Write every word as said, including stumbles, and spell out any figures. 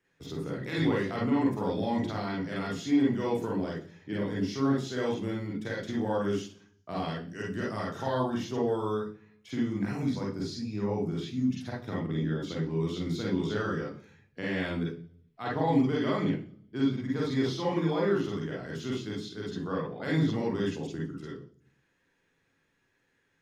The thing. Anyway, I've known him for a long time, and I've seen him go from, like, you know, insurance salesman, tattoo artist, uh, uh, car restorer, to now he's like the C E O of this huge tech company here in Saint Louis, in the Saint Louis area. And I call him the Big Onion, because he has so many layers to the guy. It's just, it's, it's incredible. And he's a motivational speaker, too.